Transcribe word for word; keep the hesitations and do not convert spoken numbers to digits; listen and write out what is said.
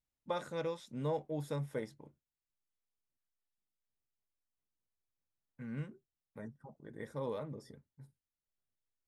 pájaros no usan Facebook? Mm, ahí como que te deja dudando, ¿sí?